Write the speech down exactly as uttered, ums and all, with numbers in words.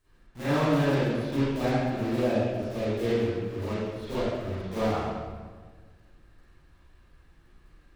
Now and then it would scoot back to the edge as I gave it to wipe the sweat from his brow.